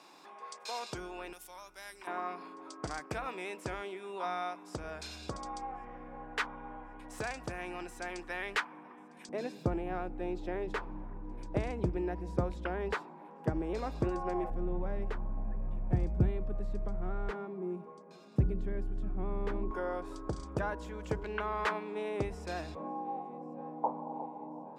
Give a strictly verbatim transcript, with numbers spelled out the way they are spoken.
Fall through, ain't no fall back now. When I come in, turn you outside. Same thing on the same thing. And it's funny how things change. And you been acting so strange. Got me in my feelings, made me feel away. Ain't playing, put the shit behind me. Taking trips with your homegirls. Got you tripping on me, say.